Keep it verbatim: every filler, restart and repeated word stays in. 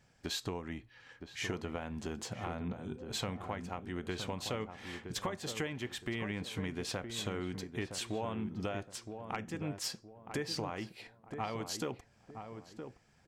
the story, the story should have ended, should and have ended, so I'm quite happy with this so one. So with it's quite a strange experience for me, this episode. It's one that I didn't dislike. I would still I would still